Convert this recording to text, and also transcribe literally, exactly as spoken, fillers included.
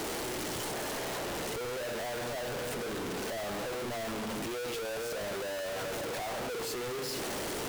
had advertisement for the um, Pokemon V H S and uh, the comic book series.